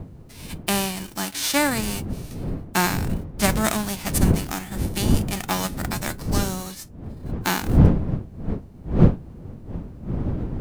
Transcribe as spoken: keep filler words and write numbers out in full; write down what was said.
And like Sherry, um, Deborah only had something on her feet, and all of her other clothes um,